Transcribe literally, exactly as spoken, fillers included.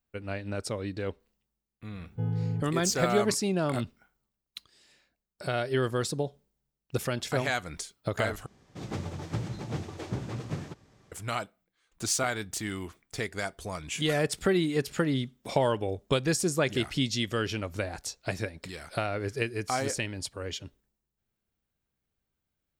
at night, and that's all you do. Mm. It reminds, have um, you ever seen um, uh, uh, Irreversible, the French film? I haven't. Okay. I've, heard, I've not decided to take that plunge. Yeah, it's pretty it's pretty horrible, but this is like yeah. a P G version of that, I think. Yeah. Uh, it, it, it's I, the same inspiration.